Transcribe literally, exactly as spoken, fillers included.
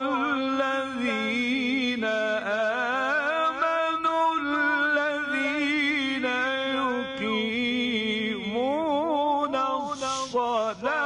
الذين آمنوا الذين يقيمون الصلاة